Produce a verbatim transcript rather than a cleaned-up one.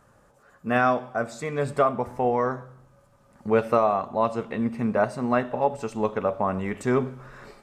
Now, I've seen this done before with uh, lots of incandescent light bulbs. Just look it up on YouTube.